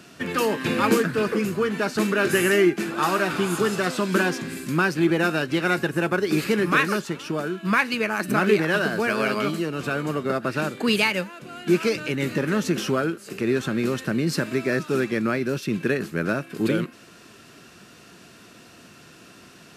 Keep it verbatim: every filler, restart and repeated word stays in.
Ha vuelto cincuenta sombras de Grey, ahora cincuenta sombras más liberadas. Llega la tercera parte y es que en el terreno sexual... Más liberadas todavía. Más liberadas. Bueno, bueno, bueno. Aquí no sabemos lo que va a pasar. Cuidado. Y es que en el terreno sexual, queridos amigos, también se aplica esto de que no hay dos sin tres, ¿verdad, Uri? Sí.